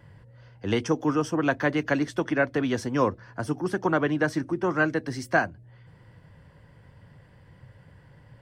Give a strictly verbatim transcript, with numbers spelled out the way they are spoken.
El hecho ocurrió sobre la calle Calixto Quirarte Villaseñor, a su cruce con avenida Circuito Real de Tezistán.